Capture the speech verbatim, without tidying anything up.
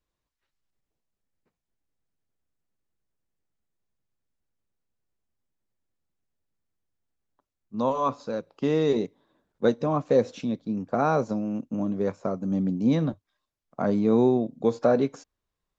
Nossa, é porque vai ter uma festinha aqui em casa, um, um aniversário da minha menina. Aí eu gostaria que